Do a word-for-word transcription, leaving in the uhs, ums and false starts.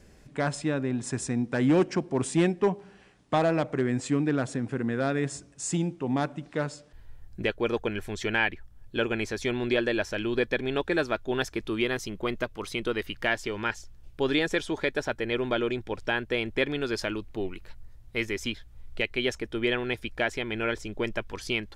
eficacia del sesenta y ocho por ciento para la prevención de las enfermedades sintomáticas. De acuerdo con el funcionario, la Organización Mundial de la Salud determinó que las vacunas que tuvieran cincuenta por ciento de eficacia o más podrían ser sujetas a tener un valor importante en términos de salud pública, es decir, que aquellas que tuvieran una eficacia menor al cincuenta por ciento